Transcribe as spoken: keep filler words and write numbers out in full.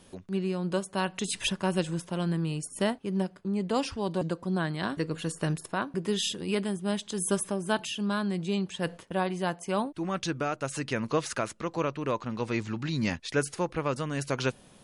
Mieli ją dostarczyć, przekazać w ustalone miejsce, jednak nie doszło do dokonania tego przestępstwa, gdyż jeden z mężczyzn został zatrzymany dzień przed realizacją. Tłumaczy Beata Sykiankowska z Prokuratury Okręgowej w Lublinie. Śledztwo prowadzone jest także